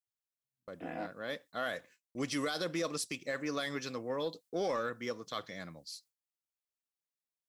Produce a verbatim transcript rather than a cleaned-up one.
by doing uh, that, right? All right. Would you rather be able to speak every language in the world or be able to talk to animals?